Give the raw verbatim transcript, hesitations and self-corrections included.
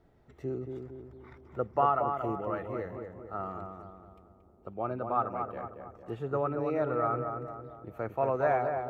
to the bottom cable right here. Um, the one in the bottom right there. This is the one in the aileron. If I follow that,